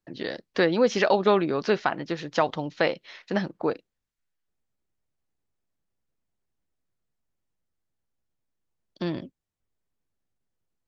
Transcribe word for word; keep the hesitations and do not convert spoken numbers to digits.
感觉对，因为其实欧洲旅游最烦的就是交通费，真的很贵。嗯。